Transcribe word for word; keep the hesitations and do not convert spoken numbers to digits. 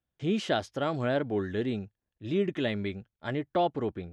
हीं शास्त्रां म्हळ्यार बोल्डरिंग, लीड क्लायंबिंग आनी टॉप रोपिंग.